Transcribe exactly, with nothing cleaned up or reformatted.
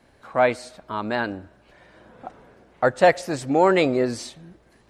Christ. Amen. Our text this morning is